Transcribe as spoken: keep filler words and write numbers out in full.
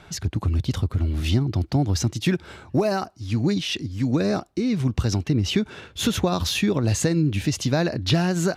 Disque tout comme le titre que l'on vient d'entendre s'intitule Where You Wish You Were et vous le présentez messieurs ce soir sur la scène du festival Jazz